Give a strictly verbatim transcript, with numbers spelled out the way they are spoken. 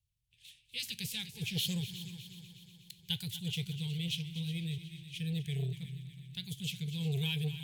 Если косяк очень широк, так как в случае, когда он меньше половины ширины переулка, так как в случае, когда он равен